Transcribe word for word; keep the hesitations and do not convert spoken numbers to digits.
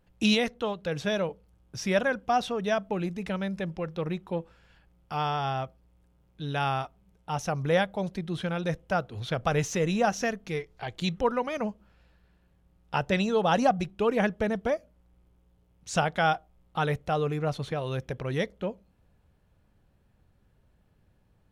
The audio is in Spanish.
Y esto, tercero, cierra el paso ya políticamente en Puerto Rico a la Asamblea Constitucional de Estatus. O sea, parecería ser que aquí por lo menos ha tenido varias victorias el P N P. Saca al Estado Libre Asociado de este proyecto.